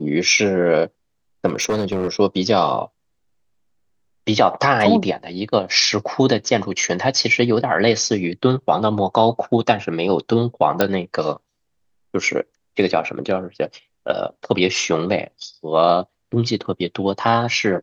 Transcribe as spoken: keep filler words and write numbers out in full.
于是怎么说呢？就是说比较比较大一点的一个石窟的建筑群，它其实有点类似于敦煌的莫高窟，但是没有敦煌的那个，就是这个叫什么叫叫呃特别雄伟和东西特别多，它是